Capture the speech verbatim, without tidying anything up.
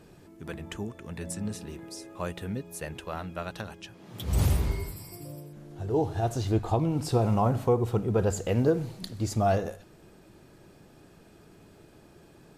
über den Tod und den Sinn des Lebens. Heute mit Sentruan Bharataraja. Hallo, herzlich willkommen zu einer neuen Folge von Über das Ende. Diesmal